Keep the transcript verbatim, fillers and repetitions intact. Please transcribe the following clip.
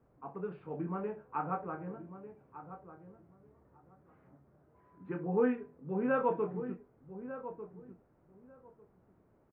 আপনাদের স্বাভিমানে আঘাত লাগে না? মানে আঘাত লাগে না যে বহিরাগত বহিরাগত